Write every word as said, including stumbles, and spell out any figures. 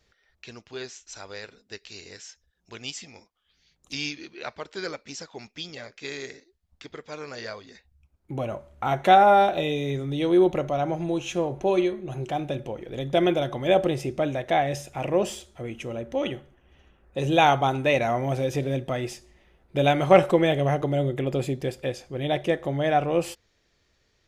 que no puedes saber de qué es. Buenísimo. Y aparte de la pizza con piña, ¿qué, qué preparan allá, oye? Bueno, acá eh, donde yo vivo preparamos mucho pollo, nos encanta el pollo. Directamente la comida principal de acá es arroz, habichuela y pollo. Es la bandera, vamos a decir, del país. De las mejores comidas que vas a comer en cualquier otro sitio es esa. Venir aquí a comer arroz.